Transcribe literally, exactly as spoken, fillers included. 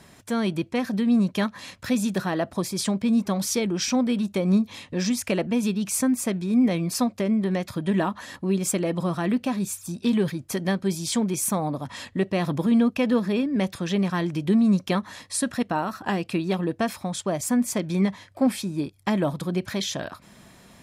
et des pères dominicains présidera la procession pénitentielle au chant des litanies jusqu'à la basilique Sainte-Sabine, à une centaine de mètres de là, où il célébrera l'Eucharistie et le rite d'imposition des cendres. Le père Bruno Cadoré, maître général des dominicains, se prépare à accueillir le pape François à Sainte-Sabine, confié à l'ordre des prêcheurs.